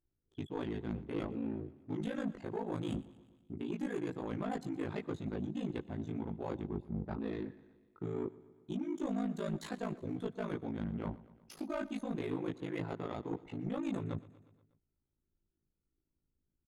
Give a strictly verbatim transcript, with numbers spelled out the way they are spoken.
기소할 예정인데요. 음. 문제는 대법원이 이제 이들에 대해서 얼마나 징계를 할 것인가, 이게 이제 관심으로 모아지고 있습니다. 네. 그 임종원 전 차장 공소장을 보면은요, 추가 기소 내용을 제외하더라도 백 명이 넘는